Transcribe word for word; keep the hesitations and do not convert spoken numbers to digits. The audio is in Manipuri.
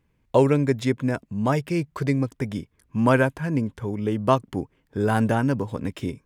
ꯑꯧꯔꯪꯒꯖꯦꯕꯅ ꯃꯥꯏꯀꯩ ꯈꯨꯗꯤꯡꯃꯛꯇꯒꯤ ꯃꯔꯥꯊꯥ ꯅꯤꯡꯊꯧ ꯂꯩꯕꯥꯛꯄꯨ ꯂꯥꯟꯗꯥꯅꯕ ꯍꯣꯠꯅꯈꯤ꯫